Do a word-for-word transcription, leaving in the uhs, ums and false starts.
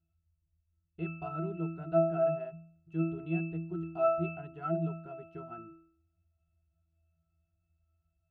ਇਹ ਬਾਹਰੂ ਲੋਕਾਂ ਦਾ ਘਰ ਹੈ ਜੋ ਦੁਨੀਆ 'ਤੇ ਕੁਝ ਆਖਰੀ ਅਣਜਾਣ ਲੋਕਾਂ ਵਿੱਚੋਂ ਹਨ।